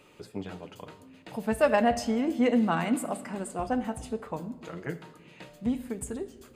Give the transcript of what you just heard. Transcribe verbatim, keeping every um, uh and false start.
Das finde ich einfach toll. Professor Werner Thiel hier in Mainz aus Kaiserslautern, herzlich willkommen. Danke. Wie fühlst du dich?